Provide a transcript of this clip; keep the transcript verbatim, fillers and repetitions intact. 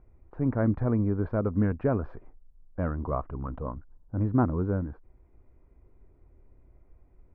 think I'm telling you this out of mere jealousy, Aaron Grafton went on, and his manner was earnest.